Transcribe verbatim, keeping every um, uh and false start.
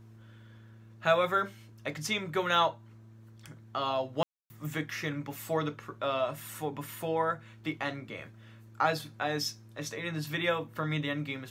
However, I could see him going out uh, one eviction before the uh, for before the end game. As as I stated in this video, for me the end game is